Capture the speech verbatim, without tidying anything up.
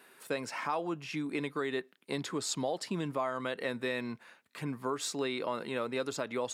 things, how would you integrate it into a small team environment? And then conversely, on you know on the other side, you also